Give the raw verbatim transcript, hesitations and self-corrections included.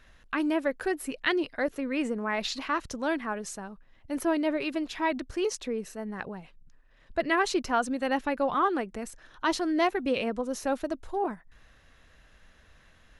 I never could see any earthly reason why I should have to learn how to sew, and so I never even tried to please Teresa in that way. But now she tells me that if I go on like this, I shall never be able to sew for the poor.